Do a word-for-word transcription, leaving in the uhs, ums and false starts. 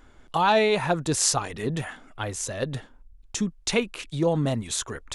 I have decided, I said, to take your manuscript.